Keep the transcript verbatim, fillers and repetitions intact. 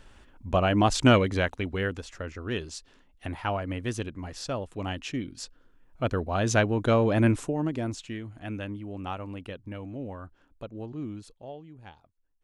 But I must know exactly where this treasure is, and how I may visit it myself when I choose. Otherwise I will go and inform against you, and then you will not only get no more, but will lose all you have.